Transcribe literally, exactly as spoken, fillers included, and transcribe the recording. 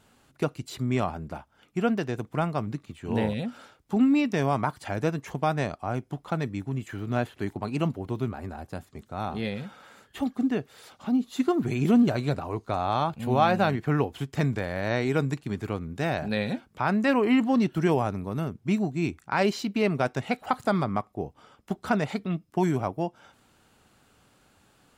급격히 친미화한다. 이런 데 대해서 불안감을 느끼죠. 네. 북미 대화 막 잘 되던 초반에 아, 북한에 미군이 주둔할 수도 있고 막 이런 보도들 많이 나왔지 않습니까? 예. 전 근데 아니 지금 왜 이런 이야기가 나올까? 좋아할 음. 사람이 별로 없을 텐데 이런 느낌이 들었는데 네. 반대로 일본이 두려워하는 거는 미국이 아이씨비엠 같은 핵 확산만 막고 북한의 핵 보유하고